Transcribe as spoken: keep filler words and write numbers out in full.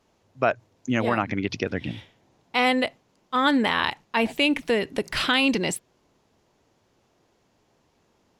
but you know, yeah. we're not going to get together again. And on that, I think the the kindness